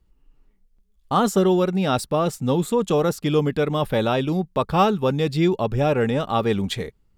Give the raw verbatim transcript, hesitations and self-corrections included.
આ સરોવરની આસપાસ નવસો ચોરસ કિલોમીટરમાં ફેલાયેલું પખાલ વન્યજીવ અભયારણ્ય આવેલું છે.